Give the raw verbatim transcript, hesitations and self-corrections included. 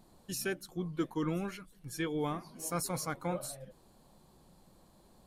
dix-sept route de Collonges, zéro un, cinq cent cinquante